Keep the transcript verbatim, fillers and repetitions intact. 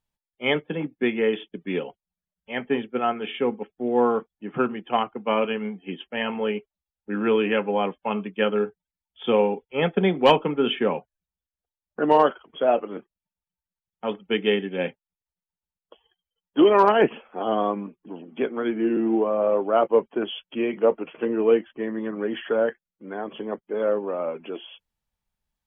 Anthony Big A Stabile. Anthony's been on the show before. You've heard me talk about him. He's family. We really have a lot of fun together. So, Anthony, welcome to the show. Hey, Mark. What's happening? How's the Big A today? Doing all right. Um, getting ready to uh, wrap up this gig up at Finger Lakes Gaming and Racetrack, announcing up there. Uh, just